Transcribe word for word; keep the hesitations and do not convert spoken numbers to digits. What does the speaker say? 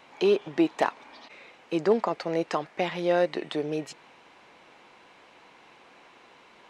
et bêta. Et donc quand on est en période de méditation,